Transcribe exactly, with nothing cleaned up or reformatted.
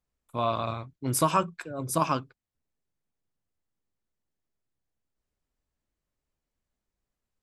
فانصحك انصحك.